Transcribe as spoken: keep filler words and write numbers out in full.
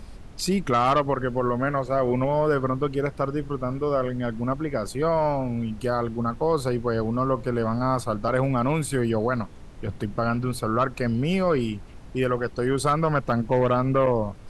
Sí, claro, porque por lo menos, o sea, uno de pronto quiere estar disfrutando de al- en alguna aplicación y que alguna cosa y pues uno lo que le van a saltar es un anuncio y yo, bueno, yo estoy pagando un celular que es mío y, y de lo que estoy usando me están cobrando